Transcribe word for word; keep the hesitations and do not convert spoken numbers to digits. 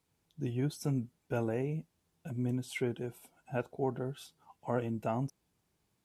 The Houston Ballet administrative headquarters are in downtown.